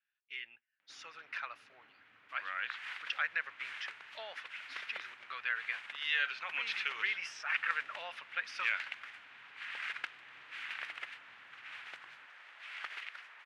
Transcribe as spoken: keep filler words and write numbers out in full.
in Southern California, right? Right. Which I'd never been to. Awful place. Jeez, I wouldn't go there again. Yeah, there's not really, much to it. Really saccharine, awful place. So yeah.